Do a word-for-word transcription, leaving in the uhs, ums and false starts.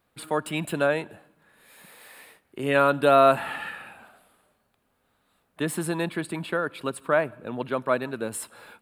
Verse fourteen tonight. And uh, this is an interesting church. Let's pray, and we'll jump right into this.